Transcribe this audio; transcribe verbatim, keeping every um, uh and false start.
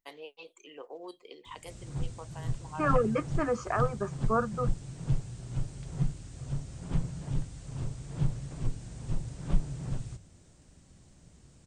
البنات، العود، الحاجات اللي هي برفانات هو العربي. اللبس مش قوي بس برضو.